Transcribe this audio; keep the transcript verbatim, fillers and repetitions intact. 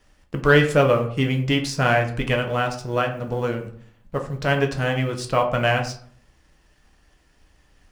The brave fellow, heaving deep sighs, began at last to lighten the balloon, but from time to time he would stop and ask,